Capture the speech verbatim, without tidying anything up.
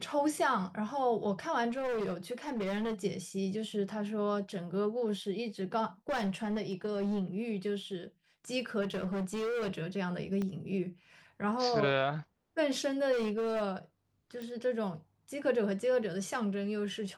抽象。然后我看完之后有去看别人的解析，就是他说整个故事一直贯穿的一个隐喻就是饥渴者和饥饿者这样的一个隐喻，然后是更深的一个就是这种饥渴者和饥饿者的象征又是